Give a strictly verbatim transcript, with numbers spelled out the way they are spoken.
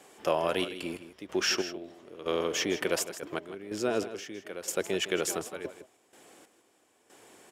a régi típusú uh, sírkereszteket megőrizze. Ezek a sírkeresztek, én is kérdeztem Ferit,